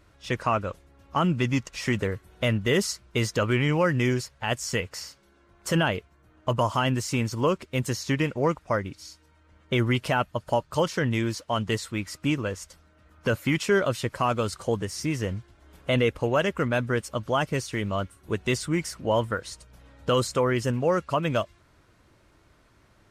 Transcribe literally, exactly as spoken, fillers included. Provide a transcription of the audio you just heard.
Chicago. I'm Vidit Sridhar, and this is W N U R News at six. Tonight, a behind-the-scenes look into student org parties, a recap of pop culture news on this week's Beat List, the future of Chicago's coldest season, and a poetic remembrance of Black History Month with this week's Well Versed. Those stories and more coming up.